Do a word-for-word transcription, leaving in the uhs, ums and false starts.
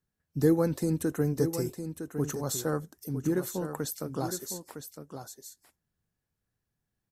They went in to drink the tea, which was served in beautiful crystal glasses.